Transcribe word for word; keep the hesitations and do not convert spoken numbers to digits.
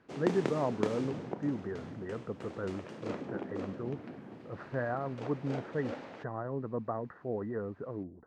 Lady Barbara looked dubiously at the proposed Mister Angel, a fair, wooden-faced child of about four years old.